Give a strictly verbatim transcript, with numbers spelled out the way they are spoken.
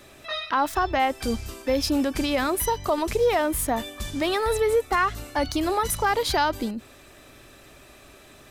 Alfabeto, vestindo criança como criança. Venha nos visitar aqui no Montes Claros Shopping.